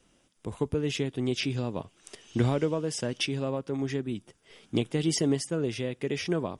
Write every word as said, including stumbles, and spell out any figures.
Pochopili, že je to něčí hlava. Dohadovali se, čí hlava to může být. Někteří si mysleli, že je Krišnova,